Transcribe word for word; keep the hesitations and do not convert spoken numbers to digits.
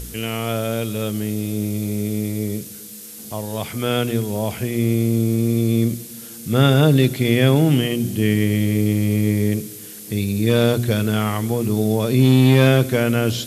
العالمين الرحمن الرحيم مالك يوم الدين إياك نعبد وإياك نستعين